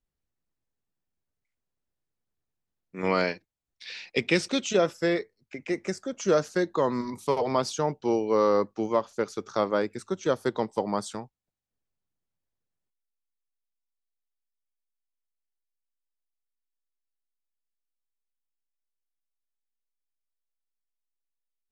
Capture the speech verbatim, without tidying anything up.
Ouais. Et qu'est-ce que tu as fait, qu'est- qu'est-ce que tu as fait comme formation pour euh, pouvoir faire ce travail? Qu'est-ce que tu as fait comme formation?